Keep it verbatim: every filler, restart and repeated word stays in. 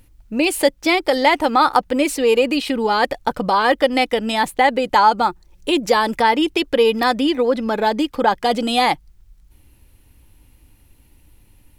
में सच्चैं कल्लै थमां अपने सवेरे दी शुरुआत अखबार कन्नै करने आस्तै बेताब आं। एह् जानकारी ते प्रेरणा दी रोजमर्रा दी खुराका जनेहा ऐ।